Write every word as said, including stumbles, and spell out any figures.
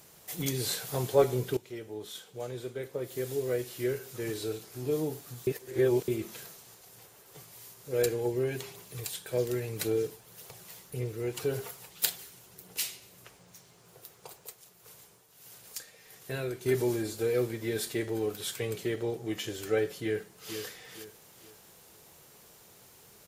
is unplugging two cables. One is a backlight cable right here. There is a little tape right over it. It's covering the inverter. Another cable is the L V D S cable or the screen cable, which is right here. here, here, here.